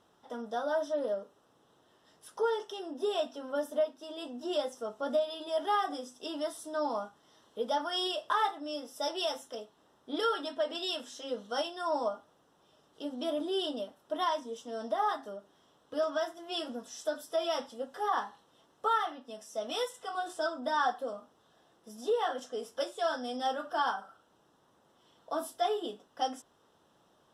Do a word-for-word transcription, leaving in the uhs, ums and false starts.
там доложил. Скольким детям возвратили детство, подарили радость и весну. Рядовые армии советской, люди, победившие в войну. И в Берлине в праздничную дату был воздвигнут, чтоб стоять века, памятник советскому солдату с девочкой, спасенной на руках. Он стоит, как